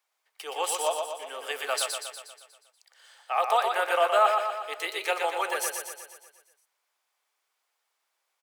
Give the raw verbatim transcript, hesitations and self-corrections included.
qui reçoit une révélation. Ata ibn Abi Rabah était également modeste.